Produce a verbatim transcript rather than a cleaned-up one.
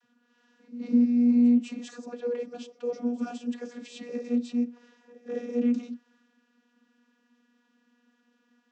И через какое-то время тоже угаснуть, как и все эти религии.